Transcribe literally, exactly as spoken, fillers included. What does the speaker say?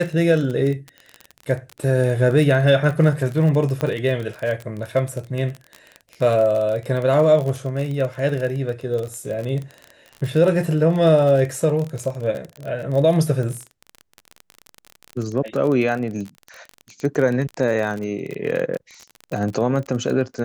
هي اللي ايه كانت غبية. يعني احنا كنا كاسبينهم برضو فرق جامد الحقيقة، كنا خمسة اتنين. فكانوا بيلعبوا بقى غشومية وحاجات غريبة كده، بس يعني مش لدرجة اللي هما يكسروك يا صاحبي. يعني الموضوع مستفز. بالظبط قوي يعني ال- الفكرة ان انت يعني يعني طالما انت مش قادر